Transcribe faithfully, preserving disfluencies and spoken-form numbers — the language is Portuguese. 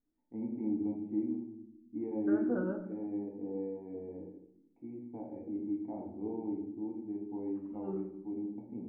enfim, os antigos. E aí, Aham, é, é, que, sa- e, e casou e tudo, e depois, sim. talvez por, in- assim,